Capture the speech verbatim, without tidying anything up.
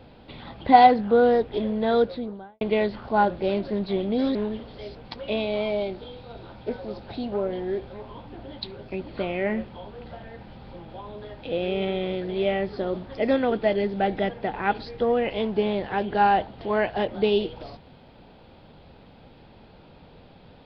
passbook, and notes, reminders, clock, game center, news, and it's this P word right there. And yeah, so I don't know what that is, but I got the App Store, and then I got four updates.